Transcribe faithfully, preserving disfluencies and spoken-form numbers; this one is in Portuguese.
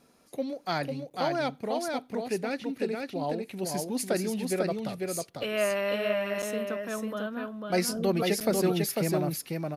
Como Alien, Como qual, Alien, é a próxima, qual é a propriedade, propriedade intelectual, intelectual que vocês gostariam, que vocês gostariam de ver adaptadas? É, é Centopeia Humana. Mas, Domi, tinha que fazer um esquema, um esquema na...